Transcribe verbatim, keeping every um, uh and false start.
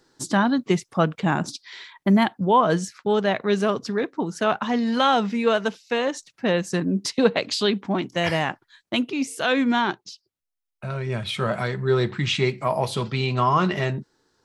started this podcast, and that was for that results ripple. So I love you are the first person to actually point that out. Thank you so much. Oh, yeah, sure. I really appreciate also being on. And